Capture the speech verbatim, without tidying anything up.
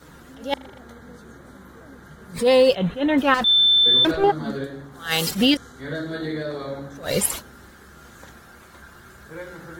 Day, a dinner gathering. These choice.